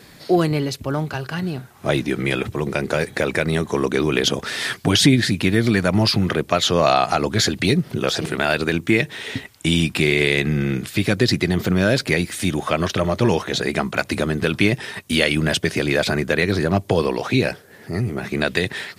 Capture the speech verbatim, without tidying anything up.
O en el espolón calcáneo. Ay, Dios mío, el espolón calcáneo, con lo que duele eso. Pues sí, si quieres le damos un repaso a, a lo que es el pie, las sí. enfermedades del pie, y que, fíjate, si tiene enfermedades, que hay cirujanos traumatólogos que se dedican prácticamente al pie, y hay una especialidad sanitaria que se llama podología. ¿Eh? Imagínate